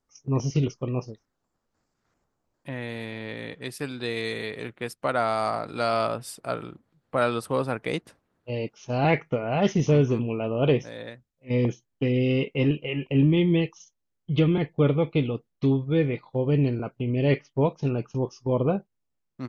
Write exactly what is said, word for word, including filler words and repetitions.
No sé si los conoces. Eh, es el de el que es para las al- para los juegos arcade. Exacto, ay, sí sabes de Ujú. emuladores. Eh, Este, el, el, el Mimex, yo me acuerdo que lo tuve de joven en la primera Xbox, en la Xbox gorda.